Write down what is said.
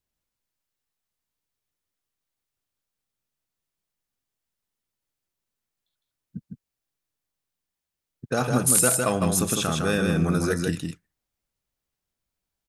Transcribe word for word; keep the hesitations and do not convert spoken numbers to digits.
ده احمد السقا ومصطفى شعبان ومنى زكي.